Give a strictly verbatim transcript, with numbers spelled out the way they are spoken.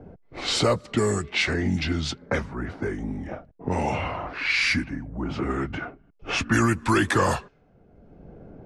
Scepter changes everything. Oh, shitty wizard. Spirit Breaker.